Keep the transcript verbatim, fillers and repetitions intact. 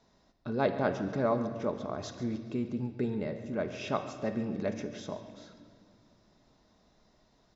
A light touch will cut off drops of excruciating pain that feel like sharp stabbing electric shocks.